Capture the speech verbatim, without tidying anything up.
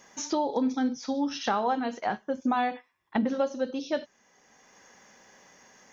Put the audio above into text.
Kannst du unseren Zuschauern als erstes mal ein bisschen was über dich erzählen?